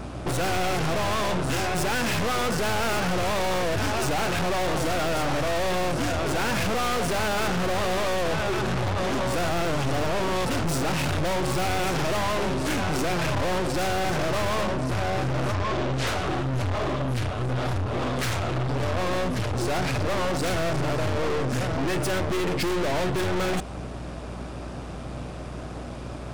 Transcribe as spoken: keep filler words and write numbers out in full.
زهرا زهرا زهرا زهرا زهرا زهرا زهرا زهرا زهرا زهرا زهرا زهرا زهرا نجا bir kül aldım ben